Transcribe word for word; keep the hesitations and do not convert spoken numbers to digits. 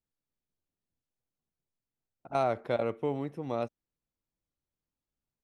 Ah, cara, pô, muito massa.